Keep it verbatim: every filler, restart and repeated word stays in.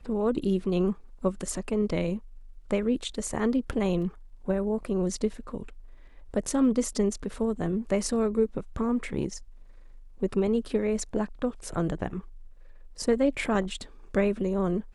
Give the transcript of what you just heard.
Toward evening of the second day, they reached a sandy plain where walking was difficult, but some distance before them they saw a group of palm trees, with many curious black dots under them. So they trudged bravely on,